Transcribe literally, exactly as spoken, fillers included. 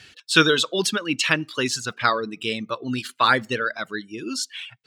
So there's ultimately ten places of power in the game, but only five that are ever used.